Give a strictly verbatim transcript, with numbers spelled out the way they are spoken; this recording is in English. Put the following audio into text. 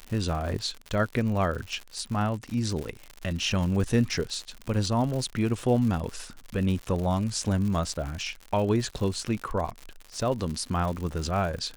His eyes, dark and large, smiled easily and shone with interest, but his almost beautiful mouth, beneath the long slim mustache, always closely cropped, seldom smiled with his eyes.